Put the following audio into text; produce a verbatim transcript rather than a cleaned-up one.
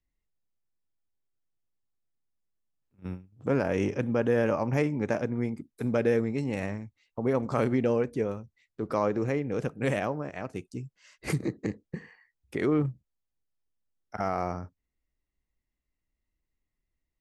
Ừ. Với lại in ba đê rồi ông thấy người ta in nguyên in ba đê nguyên cái nhà, không biết ông coi video đó chưa? Tôi coi tôi thấy nửa thật nửa ảo, mà ảo thiệt chứ. Kiểu à,